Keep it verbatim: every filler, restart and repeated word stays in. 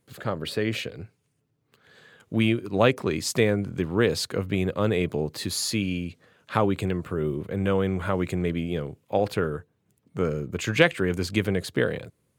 of conversation, we likely stand the risk of being unable to see how we can improve and knowing how we can maybe, you know, alter the, the trajectory of this given experience.